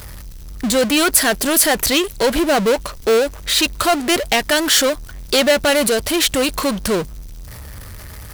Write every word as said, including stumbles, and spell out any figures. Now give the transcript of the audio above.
যদিও ছাত্রছাত্রী, অভিভাবক ও শিক্ষকদের একাংশ এ ব্যাপারে যথেষ্টই ক্ষুব্ধ।